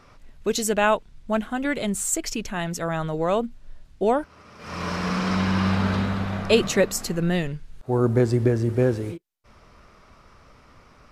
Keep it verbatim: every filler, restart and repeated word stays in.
which is about one hundred sixty times around the world, or eight trips to the moon. We're busy, busy, busy.